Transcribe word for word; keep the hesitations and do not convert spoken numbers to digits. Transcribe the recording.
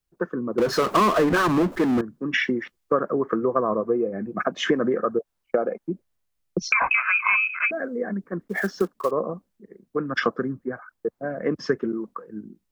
حتى في المدرسة اه اي نعم ممكن ما نكونش شطار قوي في اللغة العربية، يعني ما حدش فينا بيقرا ده شعر اكيد، بس لا، يعني كان في حصة قراءة كنا شاطرين فيها، حتى امسك ال-